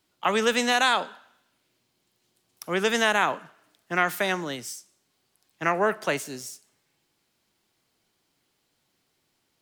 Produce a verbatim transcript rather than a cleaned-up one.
Are we living that out? Are we living that out in our families, in our workplaces?